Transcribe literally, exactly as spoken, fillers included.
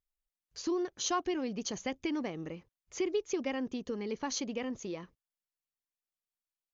Sun, sciopero il diciassette novembre. Servizio garantito nelle fasce di garanzia.